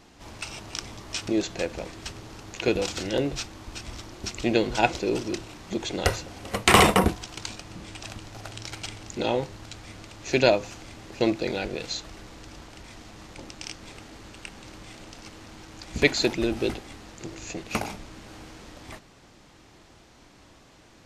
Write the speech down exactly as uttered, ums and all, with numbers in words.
newspaper. Could open it. You don't have to, but it looks nicer. Now, should have something like this. Fix it a little bit and finish.